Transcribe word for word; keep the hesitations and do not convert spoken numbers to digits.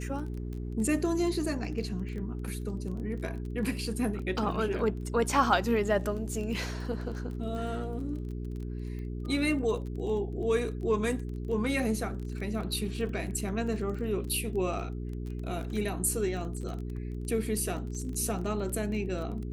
说你在东京是在哪个城市吗？不是东京了，日本。日本是在哪个城市？哦，我我我恰好就是在东京。嗯，因为我我我我们我们也很想很想去日本，前面的时候是有去过，呃一两次的样子，就是想想到了在那个